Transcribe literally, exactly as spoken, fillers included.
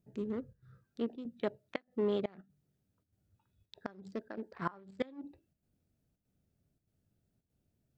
करती हूँ, क्योंकि जब तक मेरा कम से कम थाउजेंड